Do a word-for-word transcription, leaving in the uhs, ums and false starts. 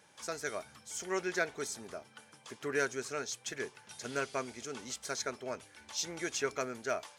산세가 수그러들지 않고 있습니다. 빅토리아주에서는 십칠일 전날 밤 기준 이십사 시간 동안 신규 지역 감염자